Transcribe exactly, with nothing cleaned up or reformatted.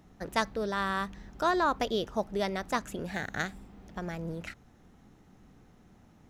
หลังจากตุลาก็รอไปอีกหกเดือนนับจากสิงหาประมาณนี้ค่ะ